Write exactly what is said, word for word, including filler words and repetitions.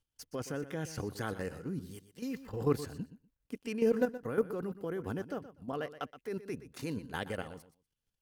पसलका शौचालयहरू यति फोहोर छन् कि तिनीहरूलाई प्रयोग गर्नु पर्यो भने त मलाई अत्यन्तै घिन लागेर आउँछ।